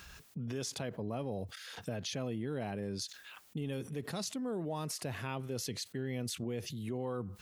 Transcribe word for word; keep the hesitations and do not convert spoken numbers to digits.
this type of level that Shelly you're at is, you know, the customer wants to have this experience with your